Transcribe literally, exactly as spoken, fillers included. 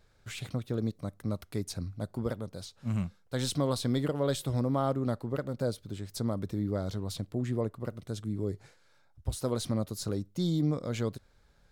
všechno chtěli mít nad, nad Kejcem, na Kubernetes. Mm-hmm. Takže jsme vlastně migrovali z toho nomádu na Kubernetes, protože chceme, aby ty vývojáři vlastně používali Kubernetes k vývoji. Postavili jsme na to celý tým, že